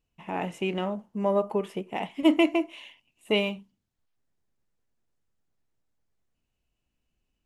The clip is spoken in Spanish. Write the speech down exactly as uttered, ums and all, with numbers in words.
Ah, sí, ¿no? Modo cursi. Sí.